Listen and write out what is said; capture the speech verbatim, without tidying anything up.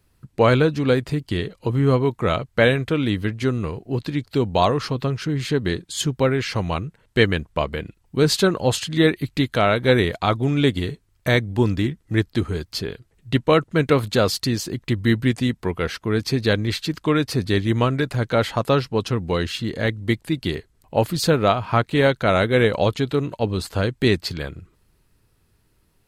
পয়লা জুলাই থেকে অভিভাবকরা প্যারেন্টাল লিভের জন্য অতিরিক্ত বারো শতাংশ হিসেবে সুপারের সমান পেমেন্ট পাবেন। ওয়েস্টার্ন অস্ট্রেলিয়ার একটি কারাগারে আগুন লেগে এক বন্দীর মৃত্যু হয়েছে। ডিপার্টমেন্ট অফ জাস্টিস একটি বিবৃতি প্রকাশ করেছে যা নিশ্চিত করেছে যে রিমান্ডে থাকা সাতাশ বছর বয়সী এক ব্যক্তিকে অফিসাররা হাকেয়া কারাগারে অচেতন অবস্থায় পেয়েছিলেন।